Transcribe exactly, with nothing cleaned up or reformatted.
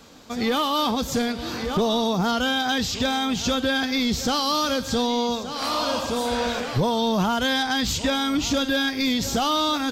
یا حسین گوهر عشقم شده ایثار تو، گوهر عشقم شده ایثار